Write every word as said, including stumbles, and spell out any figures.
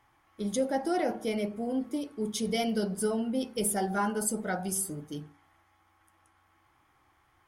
Il giocatore ottiene punti uccidendo zombie e salvando sopravvissuti.